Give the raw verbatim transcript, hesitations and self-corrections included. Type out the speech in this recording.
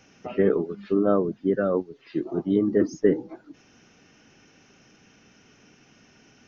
je ubutumwa bugira buti uri nde se